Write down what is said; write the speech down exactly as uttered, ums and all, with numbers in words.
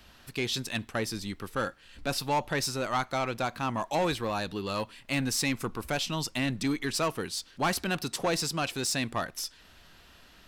and prices you prefer. Best of all, prices at rock auto dot com are always reliably low, and the same for professionals and do-it-yourselfers. Why spend up to twice as much for the same parts?